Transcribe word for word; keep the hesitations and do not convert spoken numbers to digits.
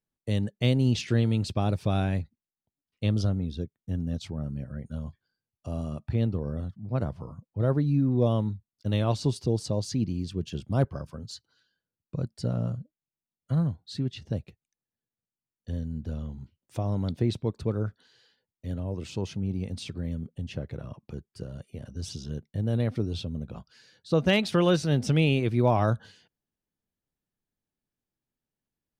in any streaming, Spotify, Amazon Music, and that's where I'm at right now. Uh, Pandora, whatever, whatever you, um, and they also still sell C Ds, which is my preference, but, uh, I don't know, see what you think. And, um, follow them on Facebook, Twitter, and all their social media, Instagram, and check it out. But, uh, yeah, this is it. And then after this, I'm going to go. So thanks for listening to me. If you are,